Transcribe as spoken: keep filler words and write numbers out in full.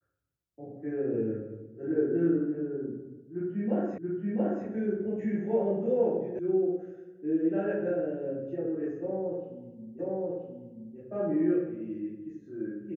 Donc, euh, le, le, le, le plus mal, c'est, le plus mal, c'est que quand tu le vois en dehors du tableau, euh, il a l'air d'un petit adolescent qui, qui n'est pas mûr, qui, qui, se, qui